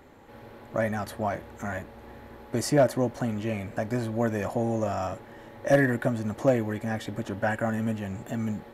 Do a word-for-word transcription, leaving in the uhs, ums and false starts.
Right now it's white. Alright. But see how it's real plain Jane. Like this is where the whole uh, editor comes into play, where you can actually put your background image and, and